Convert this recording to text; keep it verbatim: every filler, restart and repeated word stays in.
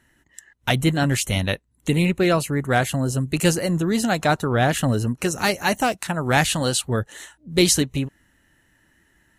I didn't understand it. Did anybody else read rationalism? Because, and the reason I got to rationalism, because I, I thought kind of rationalists were basically people